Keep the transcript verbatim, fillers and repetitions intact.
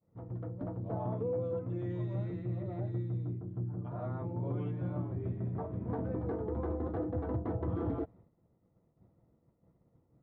I'm going away.